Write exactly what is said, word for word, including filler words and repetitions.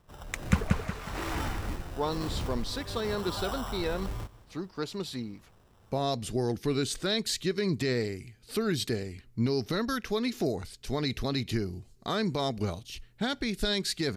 Runs from six a m to seven p m through Christmas Eve. Bob's World for this Thanksgiving Day, Thursday, November twenty-fourth, twenty twenty-two. I'm Bob Welch. Happy Thanksgiving.